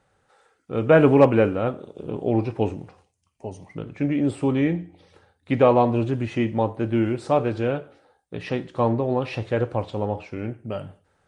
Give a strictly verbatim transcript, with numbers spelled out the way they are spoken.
Bəli, vura bilərlər, orucu pozmur. Pozmur. Bəli. Çünki insulin qidalandırıcı bir şey, maddə deyil. Sadəcə qanda olan şəkəri parçalamaq üçün Bəli.